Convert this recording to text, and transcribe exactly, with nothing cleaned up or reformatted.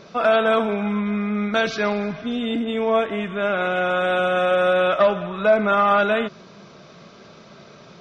لهم مشوا فيه وإذا أظلم عليهم